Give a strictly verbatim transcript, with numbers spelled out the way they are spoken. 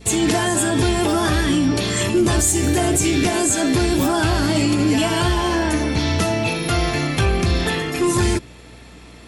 Тебя забываю, навсегда тебя забываю я.